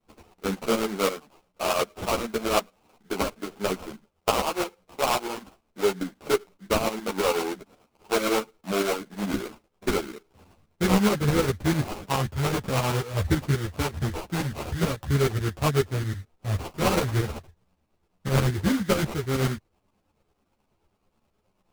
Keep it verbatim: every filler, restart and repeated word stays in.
in terms of uh, trying to develop, develop this notion. I have a problem when we sit down the road for more years. Period. You know, I'm not going to hear a piece on political, I think in the Texas speech, you know, to the Republican uh, strategist, and he's basically